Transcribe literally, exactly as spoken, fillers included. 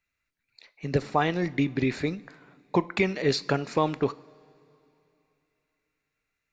In the final debriefing, Kutkin is confirmed to